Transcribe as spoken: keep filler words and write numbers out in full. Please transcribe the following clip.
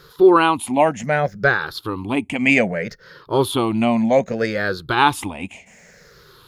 four-ounce largemouth bass from Lake Kameawait, also known locally as Bass Lake.